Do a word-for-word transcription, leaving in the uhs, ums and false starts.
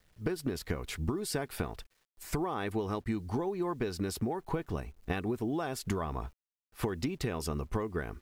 Business coach Bruce Eckfeldt. Thrive will help you grow your business more quickly and with less drama. For details on the program,